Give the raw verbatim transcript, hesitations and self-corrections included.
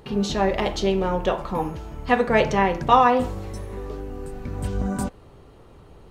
show at gmail dot com. Have a great day. Bye.